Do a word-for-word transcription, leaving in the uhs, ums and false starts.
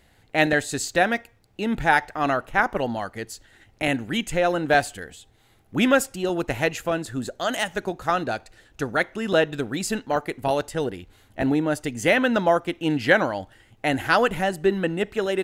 and their systemic impact on our capital markets and retail investors. We must deal with the hedge funds whose unethical conduct directly led to the recent market volatility, and we must examine the market in general and how it has been manipulated